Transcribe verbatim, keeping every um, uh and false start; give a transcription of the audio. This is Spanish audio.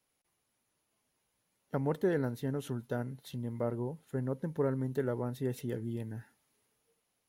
La muerte del anciano sultán, sin embargo, frenó temporalmente el avance hacia Viena.